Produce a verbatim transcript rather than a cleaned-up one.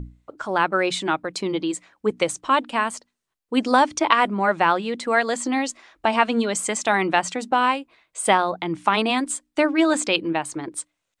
collaboration opportunities with this podcast, we'd love to add more value to our listeners by having you assist our investors buy, sell, and finance their real estate investments.